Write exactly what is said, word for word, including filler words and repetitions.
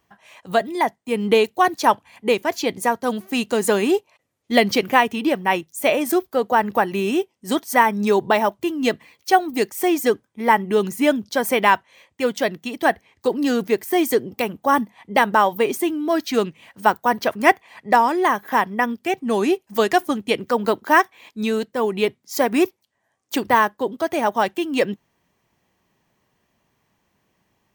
vẫn là tiền đề quan trọng để phát triển giao thông phi cơ giới. Lần triển khai thí điểm này sẽ giúp cơ quan quản lý rút ra nhiều bài học kinh nghiệm trong việc xây dựng làn đường riêng cho xe đạp, tiêu chuẩn kỹ thuật cũng như việc xây dựng cảnh quan, đảm bảo vệ sinh môi trường và quan trọng nhất đó là khả năng kết nối với các phương tiện công cộng khác như tàu điện, xe buýt. Chúng ta cũng có thể học hỏi kinh nghiệm